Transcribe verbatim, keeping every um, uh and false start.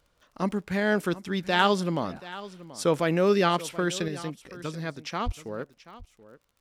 I'm preparing for three thousand a month. So if I know the ops person isn't doesn't have the chops for it,